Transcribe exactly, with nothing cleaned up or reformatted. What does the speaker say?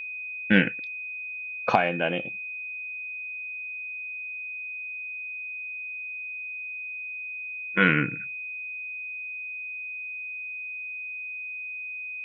うん。火炎だね。うん。